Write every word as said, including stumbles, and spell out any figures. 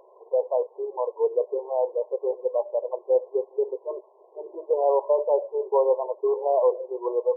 पैसा आइसक्रीम और गोलगप्पे हैं। जैसे कि उनके पास कैरमल केक, केक, लेकिन इनकी जो है वो पैसा आइसक्रीम बहुत ज़्यादा मशहूर है और इनके गोलगप्पे